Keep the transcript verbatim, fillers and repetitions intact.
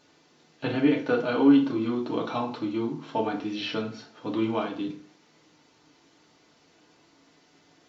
And having acted, I owe it to you to account to you for my decisions, for doing what I did.